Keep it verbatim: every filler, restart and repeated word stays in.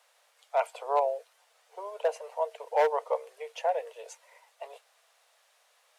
After all, who doesn't want to overcome new challenges and